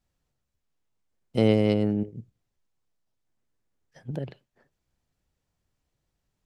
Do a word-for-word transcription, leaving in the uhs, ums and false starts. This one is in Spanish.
En... Ándale.